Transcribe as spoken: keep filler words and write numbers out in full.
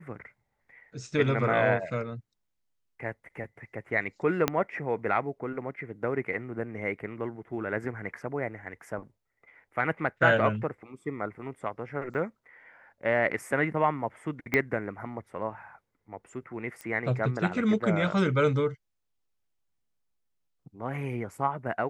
ستيف ليفر، اه انما فعلا. كانت كانت كانت يعني كل ماتش هو بيلعبه، كل ماتش في الدوري كأنه ده النهائي، كأنه ده البطولة، لازم هنكسبه يعني هنكسبه. فانا اتمتعت فعلا. اكتر في موسم ألفين وتسعتاشر ده. آه، السنة دي طبعا مبسوط جدا لمحمد صلاح، مبسوط ونفسي يعني طب نكمل على تفتكر ممكن كده. ياخد البالون دور؟ والله هي صعبة